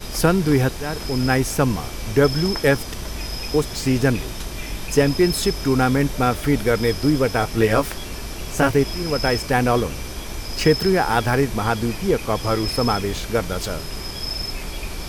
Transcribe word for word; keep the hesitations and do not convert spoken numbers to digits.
सन् दुई हजार उन्नाइससम्म डब्ल्युएफ पोस्ट सिजनले च्याम्पियनसिप टुर्नामेन्टमा फिड गर्ने दुईवटा प्लेअफ साथै तीनवटा स्ट्यान्डअलोन क्षेत्रीय आधारित महाद्वीपीय कपहरू समावेश गर्दछ।